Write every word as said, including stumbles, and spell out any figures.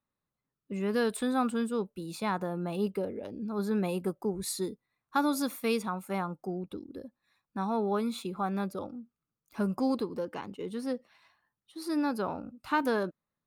我觉得村上春树笔下的每一个人，或是每一个故事，他都是非常非常孤独的。然后我很喜欢那种很孤独的感觉，就是就是那种他的